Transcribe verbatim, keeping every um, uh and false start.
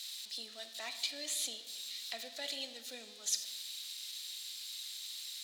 He went back to his seat. Everybody in the room was